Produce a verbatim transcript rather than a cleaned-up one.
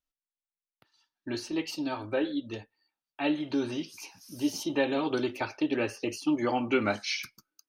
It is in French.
Le sélectionneur Vahid Halilhodžić décide alors de l'écarter de la sélection durant deux matchs.